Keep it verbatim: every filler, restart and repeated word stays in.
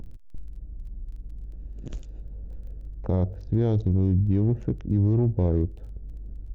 как связывают девушек и вырубают.